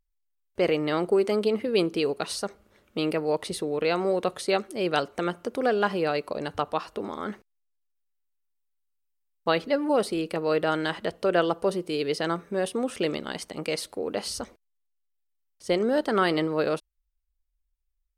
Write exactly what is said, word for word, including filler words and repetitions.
Perinne on kuitenkin hyvin tiukassa, minkä vuoksi suuria muutoksia ei välttämättä tule lähiaikoina tapahtumaan. Vaihdevuosi-ikä voidaan nähdä todella positiivisena myös musliminaisten keskuudessa. Sen myötä nainen voi